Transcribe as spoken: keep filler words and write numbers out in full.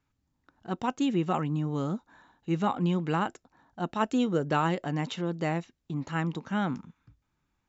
a party without renewal, without new blood, a party will die a natural death in time to come.